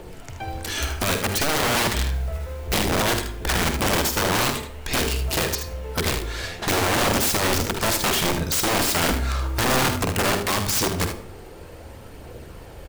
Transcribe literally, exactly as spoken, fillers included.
Right, tail right, big right, pen. Notice the like, pick, get. Okay. You know, one of the cells of the plastic sheet at the same side. I'm going to put it opposite the